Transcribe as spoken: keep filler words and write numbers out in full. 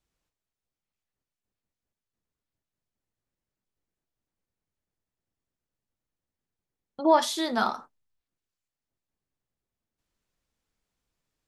卧室呢？